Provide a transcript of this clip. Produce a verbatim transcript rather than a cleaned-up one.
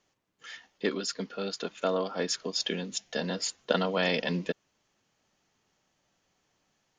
It was composed of fellow high school students Dennis Dunaway and Vincent.